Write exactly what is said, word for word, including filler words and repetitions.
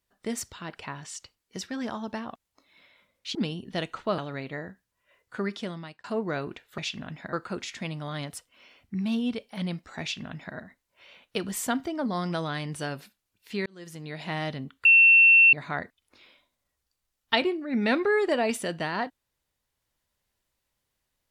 this podcast is really all about. She told me that a quote accelerator curriculum I co-wrote for on her, or Coach Training Alliance, made an impression on her. It was something along the lines of, fear lives in your head and your heart. I didn't remember that I said that.